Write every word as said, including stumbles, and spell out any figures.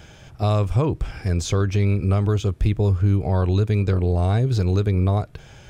of hope and surging numbers of people who are living their lives and living not